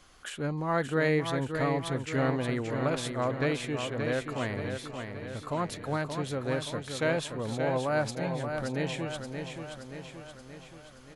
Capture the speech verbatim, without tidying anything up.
The Margraves and Counts of Germany were less audacious in their claims. The consequences of their success were more lasting and pernicious.